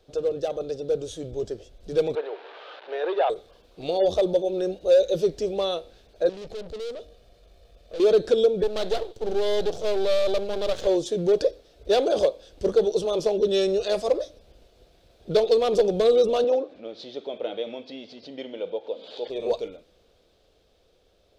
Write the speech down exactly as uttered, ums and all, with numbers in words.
te doon jàppante ci beddu Sweet Beauté bi di dem ak a ñëw mais Rijaal moo waxal boppam ne effectivement lii complot la yore këllam di majjal pour di xool lan moo nar a xew Sweet Beauté yaa may xool pour que bu Ousmane Sonko ñëwee ñu informé donc Ousmane Sonko malheureusement ñëwul. non si je comprends bien moom ci ci mbir mi la bokkoon. kooku yoroon këllam.